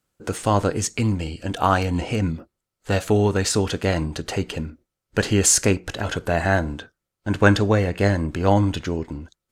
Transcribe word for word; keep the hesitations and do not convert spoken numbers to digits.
The Father is in me, and I in him. Therefore they sought again to take him. But he escaped out of their hand, and went away again beyond Jordan,